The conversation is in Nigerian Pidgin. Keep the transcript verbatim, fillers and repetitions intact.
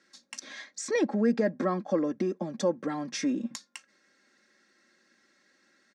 Snake wey get brown color dey on top brown tree.